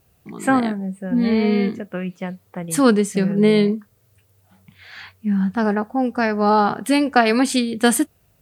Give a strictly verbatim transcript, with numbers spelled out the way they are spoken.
もんね。そうなんですよね。うん、ちょっと浮いちゃったり。そうですよね。いや、だから今回は、前回もし挫折